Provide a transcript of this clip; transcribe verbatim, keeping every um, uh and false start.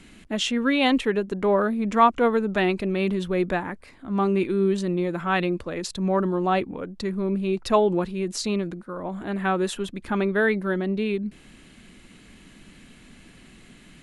As she re-entered at the door, he dropped over the bank and made his way back, among the ooze and near the hiding place, to Mortimer Lightwood, to whom he told what he had seen of the girl, and how this was becoming very grim indeed.